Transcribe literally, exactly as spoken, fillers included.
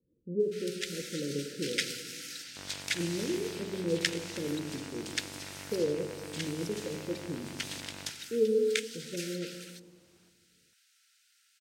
with this calculator tool. And one of the most exciting features for My Decipher Print is that